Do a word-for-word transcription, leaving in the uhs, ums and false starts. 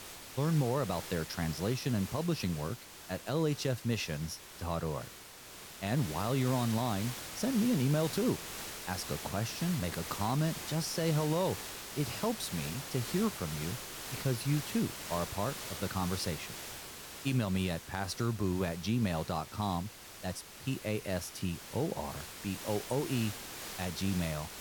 Learn more about their translation and publishing work at L H F missions dot org. And while you're online, send me an email too. Ask a question, make a comment, just say hello. It helps me to hear from you because you too are a part of the conversation. Email me at pastorbu at gmail dot com. That's P A S T O R B O O E at gmail